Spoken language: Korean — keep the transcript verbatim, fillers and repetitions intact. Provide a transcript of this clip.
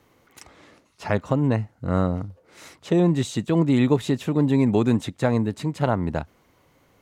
잘 컸네. 어. 최윤지 씨, 쫑디 일곱 시에 출근 중인 모든 직장인들 칭찬합니다.